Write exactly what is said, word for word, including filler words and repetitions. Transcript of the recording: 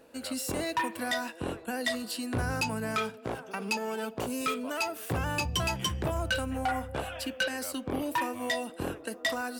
A gente se encontrar pra gente namorar. Amor é o que não falta. Volta, amor, te peço por favor. Declaro